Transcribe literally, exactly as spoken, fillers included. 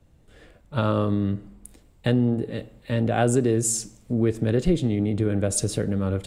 Um, and, and as it is with meditation, you need to invest a certain amount of